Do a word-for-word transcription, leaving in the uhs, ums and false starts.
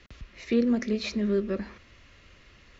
фильм отличный выбор